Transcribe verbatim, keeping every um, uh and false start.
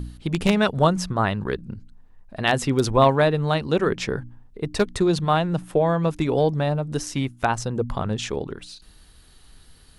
He became at once mind-ridden, and as he was well read in light literature, it took to his mind the form of the old man of the sea fastened upon his shoulders.